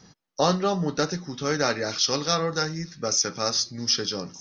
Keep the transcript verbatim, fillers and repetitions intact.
آن را مدت کوتاهی در یخچال قرار دهید و سپس نوش جان کنید.